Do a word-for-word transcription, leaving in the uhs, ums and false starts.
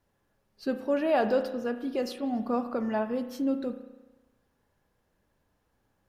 Ce projet a d'autres applications encore comme la rétinotopie.